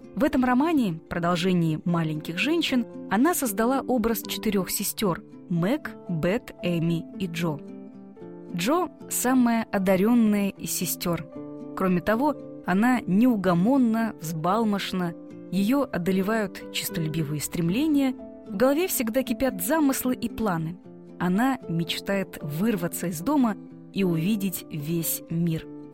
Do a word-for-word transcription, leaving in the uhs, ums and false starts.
В этом романе, продолжении «Маленьких женщин», она создала образ четырех сестер – Мэг, Бет, Эми и Джо. Джо – самая одаренная из сестер. Кроме того, она неугомонна, взбалмошна, ее одолевают честолюбивые стремления, в голове всегда кипят замыслы и планы. Она мечтает вырваться из дома и увидеть весь мир.